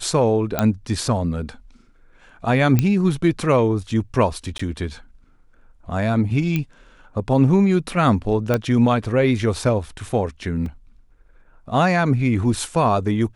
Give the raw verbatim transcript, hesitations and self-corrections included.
sold, and dishonored. I am he whose betrothed you prostituted. I am he upon whom you trampled that you might raise yourself to fortune. I am he whose father you